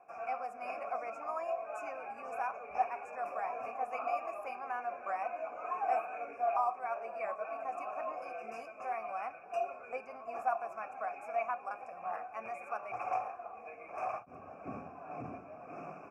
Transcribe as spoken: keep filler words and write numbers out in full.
It was made originally to use up the extra bread because they made the same amount of bread as all throughout the year, but because you couldn't eat meat during Lent, they didn't use up as much bread, so they had leftover, and this is what they did with it.